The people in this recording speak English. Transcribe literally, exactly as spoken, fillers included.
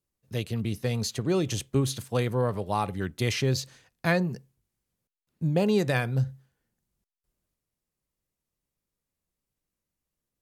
They can be things to really just boost the flavor of a lot of your dishes. And many of them